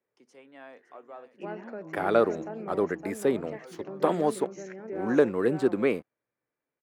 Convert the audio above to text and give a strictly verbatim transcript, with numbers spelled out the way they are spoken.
கலரும் அதோட டிசைனும் சுத்த மோசம். உள்ள நுழைஞ்சதுமே